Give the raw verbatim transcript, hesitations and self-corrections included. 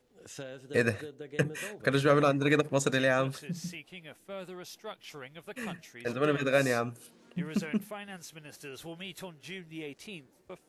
ايه ده؟ ما كانوش بيعملوا عندنا كده في مصر ليه يا عم؟ زمان بيتغني يا عم. Eurozone finance ministers will meet on June the eighteenth for